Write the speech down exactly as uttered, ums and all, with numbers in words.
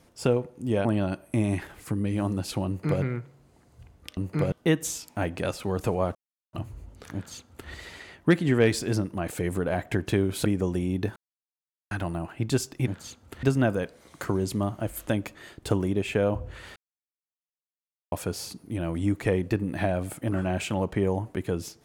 So yeah, only a eh for me on this one, but mm-hmm. but mm. it's I guess worth a watch. Oh, it's Ricky Gervais isn't my favorite actor too, so be the lead. I don't know. He just he, he doesn't have that charisma, I think, to lead a show. Office, you know, U K didn't have international appeal because